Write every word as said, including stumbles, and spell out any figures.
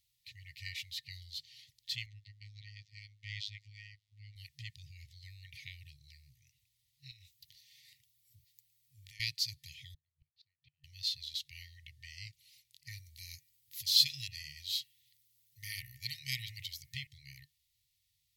communication skills, teamwork ability, and basically we want people who have learned how to learn. Mm. That's at the heart of what Saint Thomas is aspiring to be, and the facilities matter. They don't matter as much as the people matter.